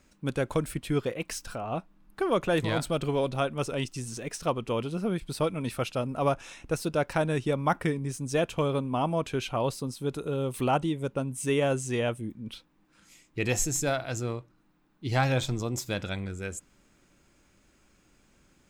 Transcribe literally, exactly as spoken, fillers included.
mit der Konfitüre Extra. Können wir gleich ja. mal uns mal drüber unterhalten, was eigentlich dieses Extra bedeutet. Das habe ich bis heute noch nicht verstanden. Aber dass du da keine hier Macke in diesen sehr teuren Marmortisch haust, sonst wird äh, Vladi wird dann sehr, sehr wütend. Ja, das ist ja, also, ich hatte ja schon sonst wer dran gesessen.